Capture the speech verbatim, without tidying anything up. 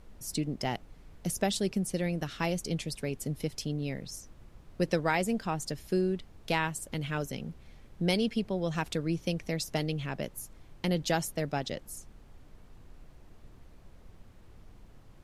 student debt, especially considering the highest interest rates in fifteen years. With the rising cost of food, gas, and housing, many people will have to rethink their spending habits and adjust their budgets.